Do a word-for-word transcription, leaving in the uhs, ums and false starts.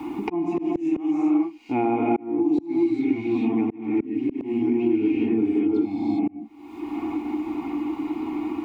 Quand c'est dit ça, euh, pour ce que vous avez regardé les vidéos,